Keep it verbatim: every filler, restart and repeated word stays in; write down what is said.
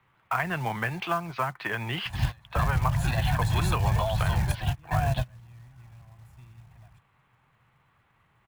Einen Moment lang sagte er nichts, dabei machte sich Verwunderung auf seinem Gesicht breit.